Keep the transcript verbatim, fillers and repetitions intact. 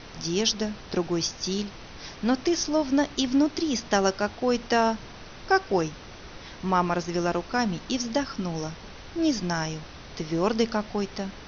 одежда, другой стиль. Но ты словно и внутри стала какой-то... Какой? Мама развела руками и вздохнула. Не знаю, твердый какой-то.